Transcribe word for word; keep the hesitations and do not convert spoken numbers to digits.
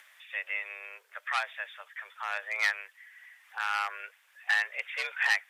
in the process of composing and um, and its impact